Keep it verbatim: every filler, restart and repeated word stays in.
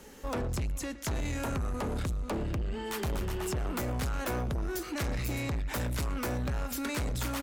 Addicted to you. Tell me what I wanna hear. Wanna love me true.